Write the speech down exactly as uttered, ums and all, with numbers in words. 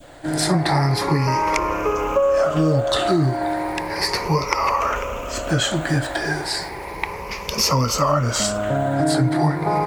Sometimes we have no clue as to what our special gift is. And so as artists, it's important